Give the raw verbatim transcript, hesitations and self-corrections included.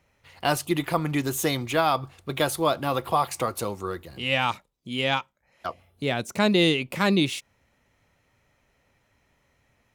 ask you to come and do the same job, but guess what? Now the clock starts over again. Yeah, yeah, yep. yeah. It's kind of kind of. Sh-